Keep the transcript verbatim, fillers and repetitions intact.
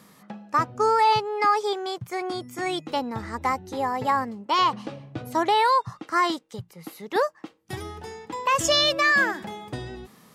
学園の秘密についてのハガキを読んで、それを解決するらしいな。